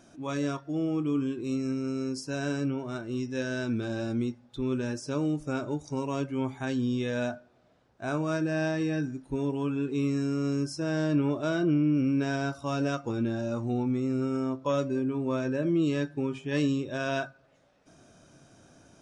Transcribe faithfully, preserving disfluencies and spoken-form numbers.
ويقول الإنسان أإذا ما مت لسوف أخرج حيا أولا يذكر الإنسان أنا خلقناه من قبل ولم يك شيئا